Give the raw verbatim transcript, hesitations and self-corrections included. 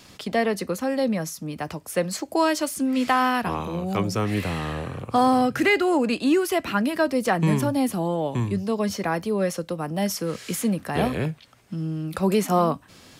기다려지고 설렘이었습니다. 덕쌤 수고하셨습니다. 라고. 아, 감사합니다. 어, 그래도 우리 이웃의 방해가 되지 않는 음. 선에서 음. 윤덕원 씨 라디오에서 또 만날 수 있으니까요. 네. 음, 거기서